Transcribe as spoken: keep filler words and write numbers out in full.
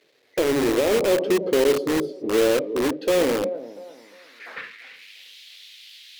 Only one or two persons were returned.